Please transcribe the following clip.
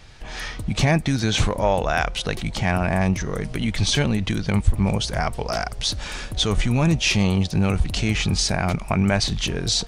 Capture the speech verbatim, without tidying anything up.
You can't do this for all apps like you can on Android, but you can certainly do them for most Apple apps. So if you want to change the notification sound on messages